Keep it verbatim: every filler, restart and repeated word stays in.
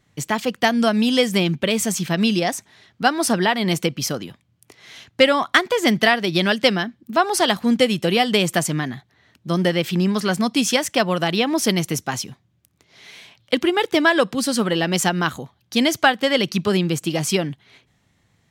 está afectando a miles de empresas y familias, vamos a hablar en este episodio. Pero antes de entrar de lleno al tema, vamos a la junta editorial de esta semana, donde definimos las noticias que abordaríamos en este espacio. El primer tema lo puso sobre la mesa Majo, quien es parte del equipo de investigación,